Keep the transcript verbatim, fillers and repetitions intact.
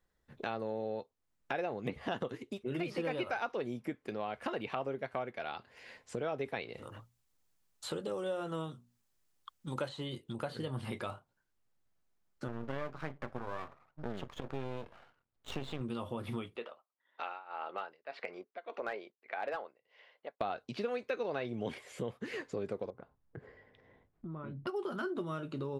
あの、あれだもんね。あの、一寄り回出かけ道するだけだから。た後に行くってのはかなりハードルが変わるから、それはでかいね。うんそれで俺はあの、昔、昔でもないか。その大学入った頃は、うん。ちょくちょく中心部の方にも行ってたわ。ああ、まあね、確かに行ったことない。ってか、あれだもんね。やっぱ、一度も行ったことないもんね。そう、そういうとことか。まあ、行ったことは何度もあるけど、